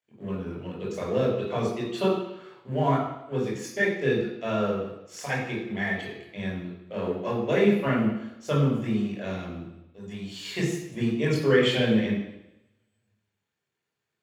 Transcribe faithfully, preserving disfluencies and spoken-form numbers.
One of the one of the books I love because it took what was expected of psychic magic and a away from some of the, um, the his the inspiration and